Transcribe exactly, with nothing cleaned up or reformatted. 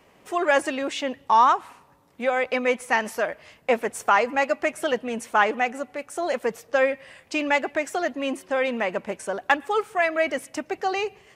full resolution of your image sensor. If it's five megapixel, it means five megapixel. If it's thirteen megapixel, it means thirteen megapixel. And full frame rate is typically